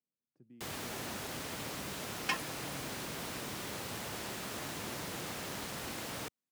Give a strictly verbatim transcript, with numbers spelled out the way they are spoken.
to be.